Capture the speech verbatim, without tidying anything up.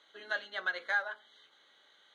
Soy una línea marejada